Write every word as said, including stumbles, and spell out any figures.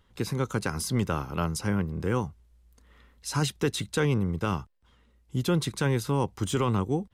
그렇게 생각하지 않습니다. 라는 사연인데요. 사십 대 직장인입니다. 이전 직장에서 부지런하고